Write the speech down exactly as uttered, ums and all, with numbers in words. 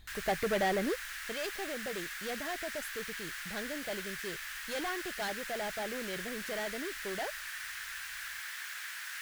కట్టుబడాలని, రేఖ వెంబడి యథాతథ స్థితికి భంగం కలిగించే ఎలాంటి కార్యకలాపాలు నిర్వహించరాదని కూడా